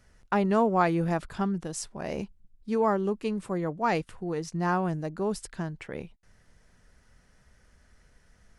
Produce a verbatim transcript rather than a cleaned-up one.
I know why you have come this way. You are looking for your wife who is now in the ghost country.